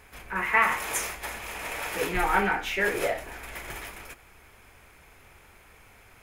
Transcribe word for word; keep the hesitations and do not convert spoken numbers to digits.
a hat. But, you know, I'm not sure yet.